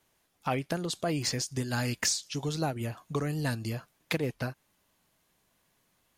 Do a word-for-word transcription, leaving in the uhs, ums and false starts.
Habita los países de la ex Yugoslavia, Groenlandia, Creta.